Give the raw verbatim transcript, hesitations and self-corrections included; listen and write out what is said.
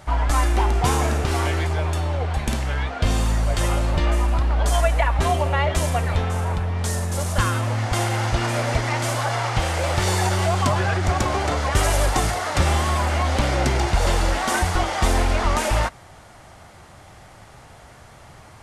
กูไปจับลูกมันไหมลูกมันลูกสาว